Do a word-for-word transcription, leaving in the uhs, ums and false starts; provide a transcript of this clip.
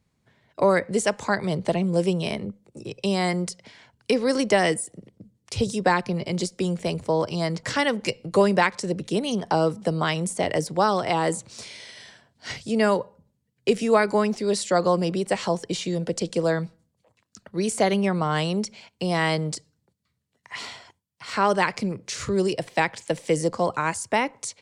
or this apartment that I'm living in. And it really does take you back and, and just being thankful and kind of g- going back to the beginning of the mindset, as well as, you know, if you are going through a struggle, maybe it's a health issue in particular, resetting your mind and how that can truly affect the physical aspect